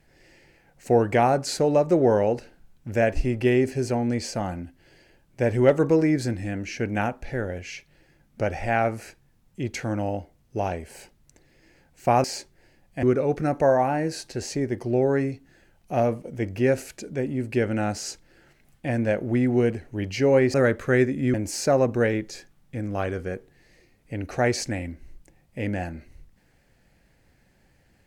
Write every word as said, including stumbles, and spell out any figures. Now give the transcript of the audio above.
For God so loved the world that he gave his only Son, that whoever believes in him should not perish, but have eternal life. Father, and would open up our eyes to see the glory of the gift that you've given us, and that we would rejoice. Father, I pray that you can celebrate in light of it. In Christ's name, amen.